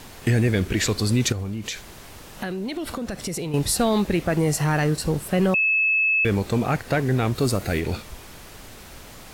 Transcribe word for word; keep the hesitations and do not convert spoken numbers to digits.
Ja neviem, prišlo to z ničoho nič. A nebol v kontakte s iným psom, prípadne s hárajúcou fenou? Viem o tom, ak tak nám to zatajil.